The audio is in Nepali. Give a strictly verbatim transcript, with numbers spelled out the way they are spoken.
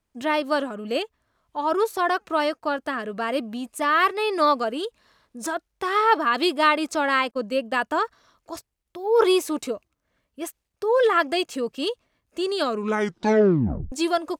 ड्राइभरहरूले अरू सडक प्रयोगकर्ताहरूबारे विचार नै नगरी जथाभावी गाडी चढाएको देख्दा त कस्तो रिस उठ्यो। यस्तो लाग्दै थियो कि तिनीहरूलाई त जीवनको